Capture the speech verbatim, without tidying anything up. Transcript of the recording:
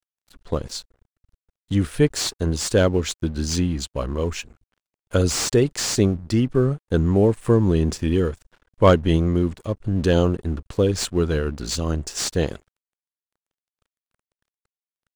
to place. You fix and establish the disease by motion. As stakes sink deeper and more firmly into the earth by being moved up and down in the place where they are designed to stand.